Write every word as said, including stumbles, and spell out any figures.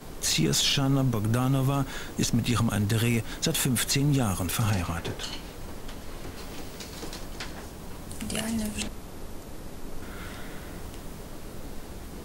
Sirschana Bogdanova ist mit ihrem Andrei seit fünfzehn Jahren verheiratet.